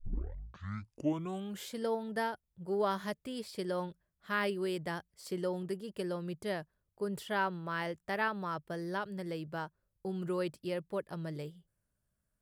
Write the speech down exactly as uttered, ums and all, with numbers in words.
ꯀꯣꯅꯨꯡ ꯁꯤꯂꯣꯡꯗ ꯒꯨꯋꯥꯍꯥꯇꯤ ꯁꯤꯂꯣꯡ ꯍꯥꯏꯋꯦꯗ ꯁꯤꯂꯣꯡꯗꯒꯤ ꯀꯤꯂꯣꯃꯤꯇꯔ ꯀꯨꯟꯊ꯭ꯔꯥ ꯃꯥꯏꯜ ꯇꯔꯥꯃꯥꯄꯜ ꯂꯥꯞꯅ ꯂꯩꯕ ꯎꯝꯔꯣꯏꯗ ꯑꯦꯔꯄꯣꯔꯠ ꯑꯃ ꯂꯩ꯫